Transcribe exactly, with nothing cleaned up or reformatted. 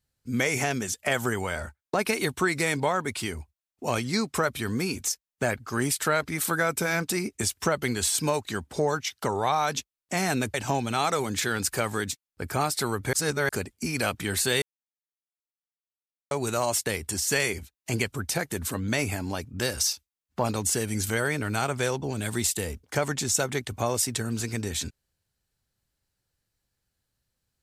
Mayhem is everywhere, like at your pregame barbecue. While you prep your meats, that grease trap you forgot to empty is prepping to smoke your porch, garage, and the home and auto insurance coverage. The cost to repair there could eat up your save. With Allstate to save and get protected from mayhem like this. Bundled savings variant are not available in every state. Coverage is subject to policy terms and conditions.